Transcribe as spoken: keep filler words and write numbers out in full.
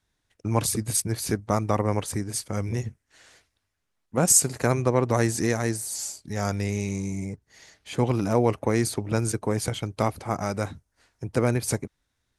المرسيدس نفسي يبقى عندي عربية مرسيدس، فاهمني؟ بس الكلام ده برضو عايز ايه، عايز يعني شغل الاول كويس وبلانز كويس عشان تعرف تحقق ده. انت بقى نفسك إيه؟